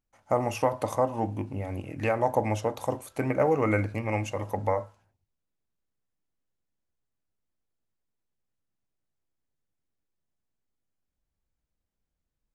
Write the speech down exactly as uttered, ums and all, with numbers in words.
هل مشروع التخرج يعني ليه علاقة بمشروع التخرج في الترم الأول ولا الاتنين مالهمش علاقة ببعض؟